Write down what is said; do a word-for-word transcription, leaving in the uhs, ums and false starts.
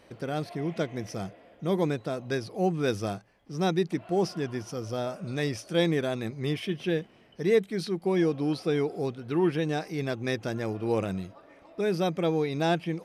Veteranskih utakmica, nogometa bez obveza, zna biti posljedica za neistrenirane mišiće, rijetki su koji odustaju od druženja i nadmetanja u dvorani. To je zapravo i način